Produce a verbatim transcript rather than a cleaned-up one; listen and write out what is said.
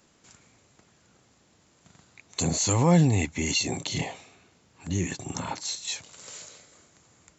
танцевальные песенки девятнадцать